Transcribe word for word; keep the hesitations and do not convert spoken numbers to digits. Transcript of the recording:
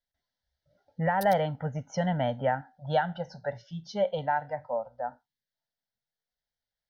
L'ala era in posizione media, di ampia superficie e larga corda.